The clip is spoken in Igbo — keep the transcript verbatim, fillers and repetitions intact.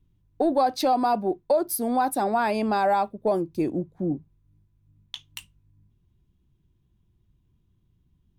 Ụgwọ Chioma bụ otu nwata nwaanyị mara akwụkwọ nke ukwuu.